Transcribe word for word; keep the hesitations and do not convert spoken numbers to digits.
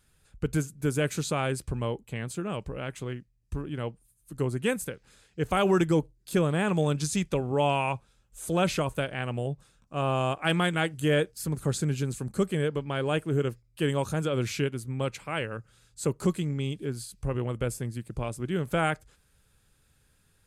But does does exercise promote cancer? No, actually, you know, it goes against it. If I were to go kill an animal and just eat the raw flesh off that animal, uh, I might not get some of the carcinogens from cooking it, but my likelihood of getting all kinds of other shit is much higher. So cooking meat is probably one of the best things you could possibly do. In fact,